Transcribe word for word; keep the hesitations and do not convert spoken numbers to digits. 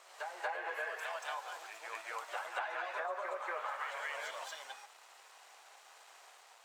Tell me what you're